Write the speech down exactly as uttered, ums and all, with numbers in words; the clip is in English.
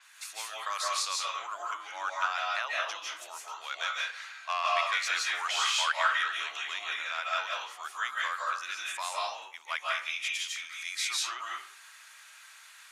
flown across the southern border who are not eligible for employment uh, because they, of course, are here illegally and not eligible for a green card because they didn't follow like the H two B visa route.